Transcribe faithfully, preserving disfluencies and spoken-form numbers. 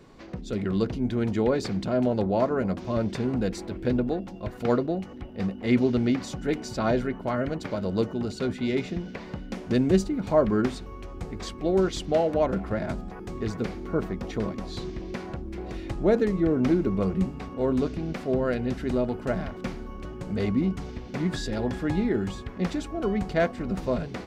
So you're looking to enjoy some time on the water in a pontoon that's dependable, affordable, and able to meet strict size requirements by the local association? Then Misty Harbor's Explorer Small Watercraft is the perfect choice. Whether you're new to boating or looking for an entry-level craft, maybe you've sailed for years and just want to recapture the fun.